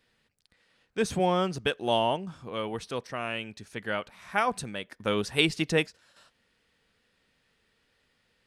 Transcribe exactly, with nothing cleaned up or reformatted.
This one's a bit long. Uh, we're still trying to figure out how to make those hasty takes.